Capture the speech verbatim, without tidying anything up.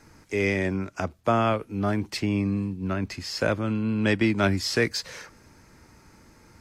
in about nineteen ninety-seven, maybe ninety-six.